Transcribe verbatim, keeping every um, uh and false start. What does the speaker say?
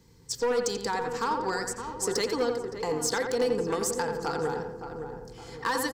for a deep dive of how it works, so take a look and start getting the most out of Cloud Run. As